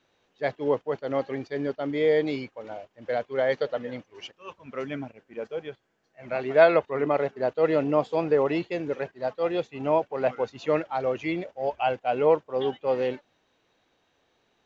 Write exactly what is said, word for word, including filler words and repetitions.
ya estuvo expuesto en otro incendio también y con la temperatura de esto también influye. ¿Todos con problemas respiratorios? En realidad los problemas respiratorios no son de origen de respiratorio, sino por la exposición al hollín o al calor producto del